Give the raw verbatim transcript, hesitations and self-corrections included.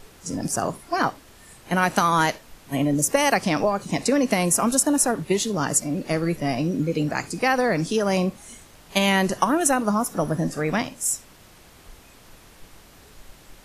himself out. And I thought, laying in this bed, I can't walk, I can't do anything, so I'm just going to start visualizing everything, knitting back together and healing. And I was out of the hospital within three weeks.